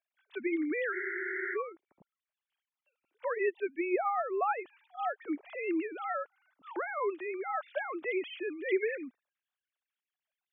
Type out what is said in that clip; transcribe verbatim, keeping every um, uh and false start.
to be married. For it to be our life, our companion, our grounding, our foundation. Amen.